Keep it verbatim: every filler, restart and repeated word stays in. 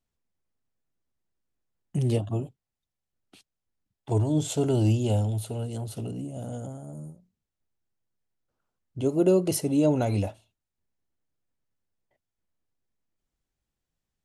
Ya, por, por un solo día, un solo día, un solo día. Yo creo que sería un águila.